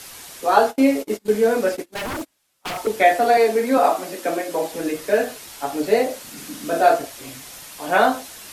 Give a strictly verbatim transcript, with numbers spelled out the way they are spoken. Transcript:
तो आज के इस वीडियो में बस इतना ही। आपको कैसा लगा वीडियो आप मुझे कमेंट बॉक्स में लिखकर आप मुझे बता सकते हैं। और हाँ,